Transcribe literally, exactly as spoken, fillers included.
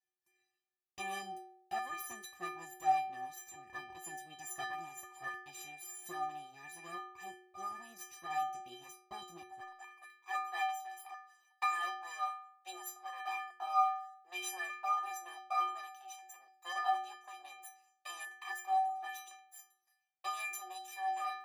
And ever since Craig was diagnosed, or, or since we discovered his heart issues so many years ago, I've always tried to be his ultimate quarterback. I promised myself, I will be his quarterback. I'll make sure I always know all the medications and go to all the appointments and ask all the questions. And to make sure that I'm